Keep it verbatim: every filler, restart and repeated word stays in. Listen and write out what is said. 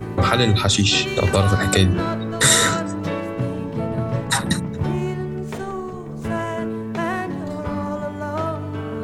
محل الحشيش لو تعرف الحكايه دي.